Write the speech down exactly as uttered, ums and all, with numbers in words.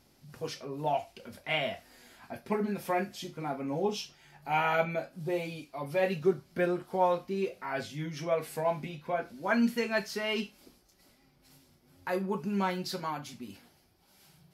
push a lot of air. I've put them in the front so you can have a nose. Um, they are very good build quality as usual from BeQuelt. One thing I'd say, I wouldn't mind some R G B.